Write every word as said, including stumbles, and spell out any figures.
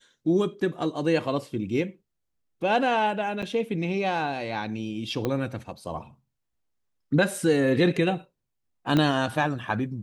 وبتبقى القضيه خلاص في الجيم. فانا انا انا شايف ان هي يعني شغلانه تافهه بصراحه. بس آه، غير كده انا فعلا حبيب